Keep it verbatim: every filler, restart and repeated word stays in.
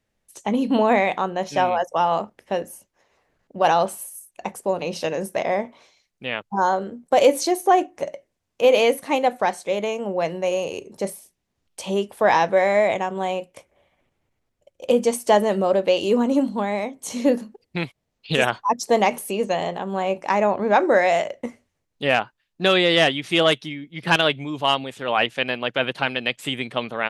anymore on the show Mm, as well, because what else explanation is there? yeah. Um, but it's just like it is kind of frustrating when they just take forever, and I'm like, it just doesn't motivate you anymore to just Yeah. watch the next season. I'm like, I don't remember it. Yeah. No, yeah, yeah. You feel like you you kind of like move on with your life, and then like by the time the next season comes around,